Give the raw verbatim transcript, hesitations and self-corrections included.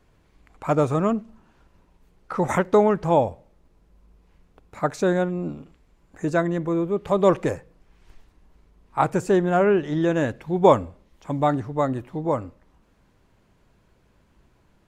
받아서는 그 활동을 더 박성현 회장님보다도 더 넓게 아트 세미나를 일 년에 두 번, 전반기, 후반기 두 번